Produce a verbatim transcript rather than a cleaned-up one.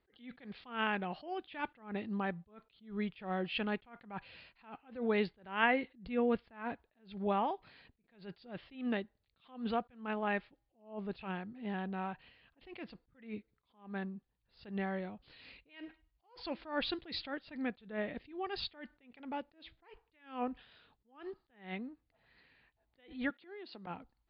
you can find a whole chapter on it in my book, You Recharge, and I talk about how other ways that I deal with that as well, because it's a theme that comes up in my life all the time, and uh, I think it's a pretty common scenario. And also, for our Simply Start segment today, if you want to start thinking about this, write down one thing that you're curious about.